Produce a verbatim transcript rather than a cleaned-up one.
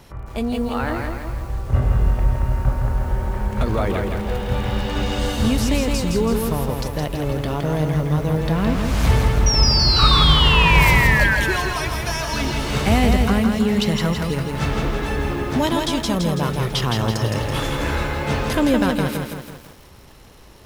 And you are? A writer. You say it's your fault that your daughter and her mother died? I killed my family! Ed, I'm here to help you. Why don't you tell me about your childhood? Tell me about your